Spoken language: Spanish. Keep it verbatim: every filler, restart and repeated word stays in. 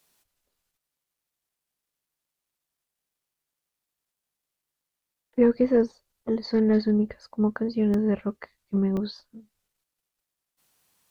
Creo que esas son las únicas como canciones de rock que me gustan.